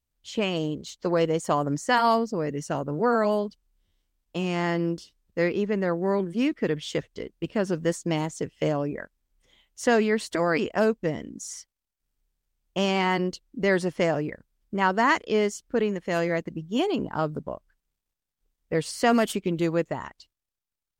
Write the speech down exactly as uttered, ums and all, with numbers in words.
changed the way they saw themselves, the way they saw the world, and their even their worldview could have shifted because of this massive failure. So your story opens and there's a failure. Now that is putting the failure at the beginning of the book. There's so much you can do with that.